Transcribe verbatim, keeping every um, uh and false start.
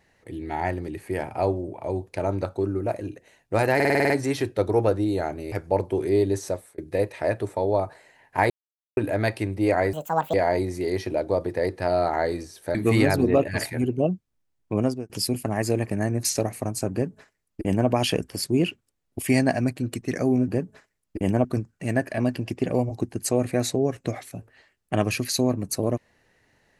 المعالم اللي فيها او او الكلام ده كله. لا ال- الواحد عايز يعيش التجربة دي يعني. واحد برضه ايه لسه في بداية حياته، فهو عايز الاماكن دي، عايز يتصور فيها، عايز يعيش الاجواء بتاعتها، عايز فاهم فيها بمناسبة من بقى التصوير الاخر. ده، بمناسبة التصوير، فأنا عايز أقول لك إن أنا نفسي أروح فرنسا بجد، لأن أنا بعشق التصوير. وفي هنا أماكن كتير أوي بجد، لأن أنا كنت هناك أماكن كتير أوي ممكن تتصور فيها صور تحفة. أنا بشوف صور متصورة